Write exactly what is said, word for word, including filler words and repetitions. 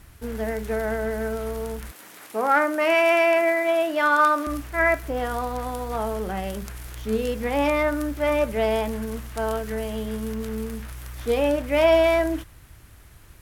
the girl. For Miriam, her pillow lay, she dreamed a dreadful dream. She dreamed